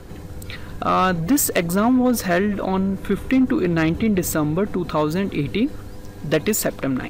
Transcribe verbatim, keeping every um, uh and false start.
Uh, this exam was held on fifteenth to nineteenth December two thousand eighteen, that is September ninth.